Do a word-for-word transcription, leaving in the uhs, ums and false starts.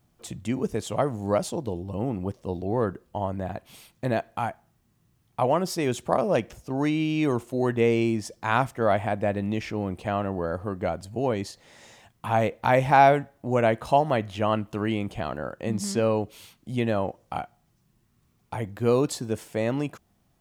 to do with it. So I wrestled alone with the Lord on that. And I, I, I want to say it was probably like three or four days after I had that initial encounter where I heard God's voice, I I had what I call my John three encounter. And mm-hmm. so, you know, I, I go to the family